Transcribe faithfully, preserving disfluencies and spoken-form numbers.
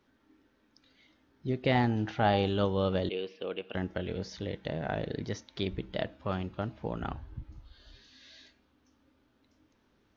You can try lower values or different values later. I'll just keep it at zero point one for now.